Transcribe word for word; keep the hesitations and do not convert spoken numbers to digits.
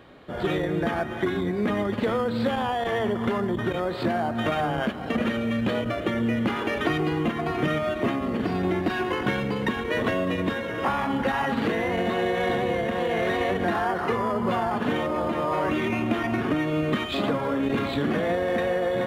Και να πίνω κι όσα έρχουν κι όσα πας. Αγκαζέ να έχω βαπόρι στολισμένο.